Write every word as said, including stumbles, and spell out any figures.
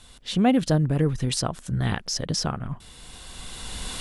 She might have done better with herself than that, said Asano.